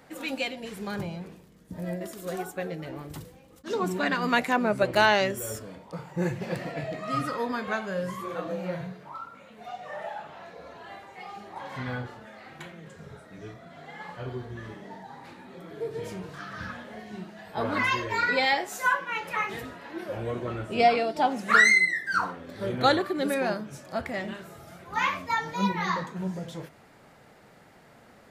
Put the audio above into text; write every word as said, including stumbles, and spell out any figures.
He's been getting his money, and then this is what he's spending it on. I don't know what's going on with my camera, but guys, these are all my brothers over here. Yeah. I would, yes. Yeah, your tongue's blue. Go look in the mirror. Okay. Where's the mirror?